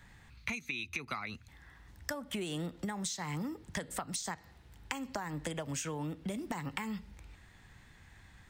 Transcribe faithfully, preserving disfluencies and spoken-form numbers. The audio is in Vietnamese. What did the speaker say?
thay vì kêu gọi câu chuyện nông sản, thực phẩm sạch, an toàn từ đồng ruộng đến bàn ăn.